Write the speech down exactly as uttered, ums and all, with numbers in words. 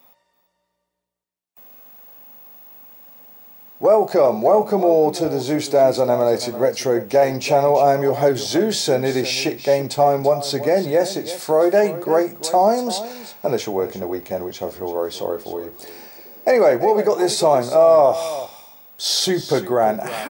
Welcome, welcome all to the Zeus Dads Unanimated Retro Game Channel. I am your host Zeus, and it is shit game time once again. Yes, it's Friday, great times, unless you're working the weekend, which I feel very sorry for you. Anyway, what have we got this time? Oh, Super Gran.